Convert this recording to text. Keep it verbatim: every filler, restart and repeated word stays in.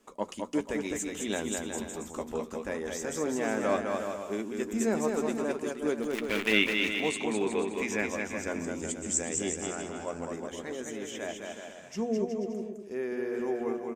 aki öt egész kilenc pontot kapott a teljes szezonjára. Ő ugye tizenhatodik lett, és tulajdonképpen végig mozgolódott, tizenhat tizennégy és tizenhét három harmadéves helyezése. Joe-ról